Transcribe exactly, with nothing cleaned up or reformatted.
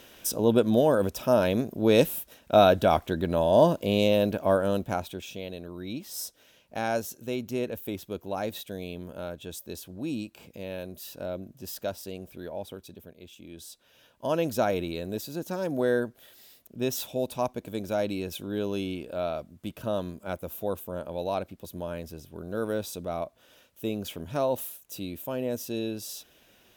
It's a little bit more of a time with uh, Doctor Ganal and our own Pastor Shannon Reese, as they did a Facebook live stream uh, just this week and um, discussing through all sorts of different issues on anxiety. And this is a time where this whole topic of anxiety has really uh, become at the forefront of a lot of people's minds, as we're nervous about things from health to finances